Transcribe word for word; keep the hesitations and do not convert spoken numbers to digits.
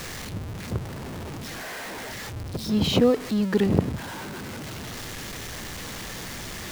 еще игры